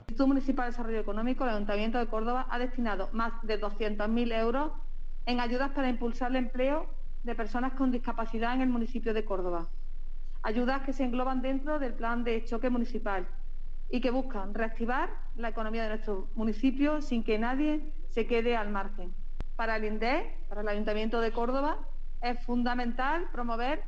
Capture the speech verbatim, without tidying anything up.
El Instituto Municipal de Desarrollo Económico, el Ayuntamiento de Córdoba, ha destinado más de doscientos mil euros en ayudas para impulsar el empleo de personas con discapacidad en el municipio de Córdoba. Ayudas que se engloban dentro del plan de choque municipal y que buscan reactivar la economía de nuestro municipio sin que nadie se quede al margen. Para el INDEC, para el Ayuntamiento de Córdoba, es fundamental promover